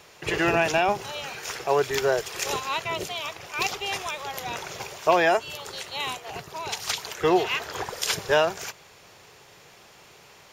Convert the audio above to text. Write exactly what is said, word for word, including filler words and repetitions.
What you're doing right now? Oh, yeah. I would do that. Well, like I was saying, I've, I've been whitewater rafting. Oh, yeah? Yeah, in the Aquila. Cool. Yeah.